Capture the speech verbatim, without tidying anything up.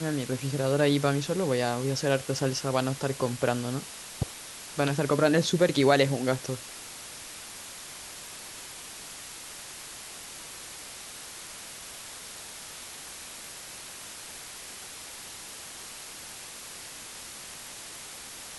Mi refrigerador ahí para mí solo, voy a, voy a hacer harta salsa para no estar comprando, ¿no? Van a estar comprando el súper, que igual es un gasto.